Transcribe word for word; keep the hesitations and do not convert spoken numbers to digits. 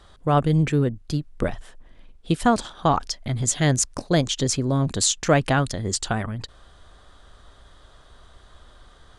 Robin drew a deep breath. He felt hot, and his hands clenched as he longed to strike out at his tyrant.